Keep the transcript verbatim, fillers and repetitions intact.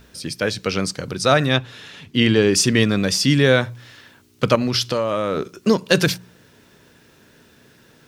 Есть типа женское обрезание или семейное насилие, потому что, ну, это...